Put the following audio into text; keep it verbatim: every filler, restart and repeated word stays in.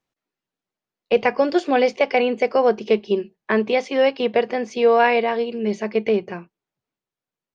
Eta kontuz molestiak arintzeko botikekin, antiazidoek hipertentsioa eragin dezakete eta.